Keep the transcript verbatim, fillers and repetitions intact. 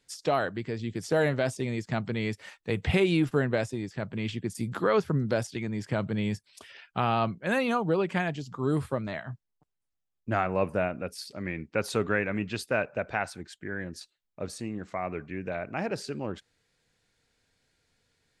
start, because you could start investing in these companies. They'd pay you for investing in these companies. You could see growth from investing in these companies. Um, and then, you know, really kind of just grew from there. No, I love that. That's, I mean, that's so great. I mean, just that, that passive experience of seeing your father do that. And I had a similar experience.